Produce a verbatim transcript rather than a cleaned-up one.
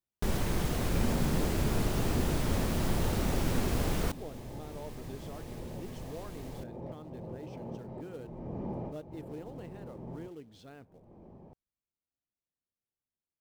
If we only had a real example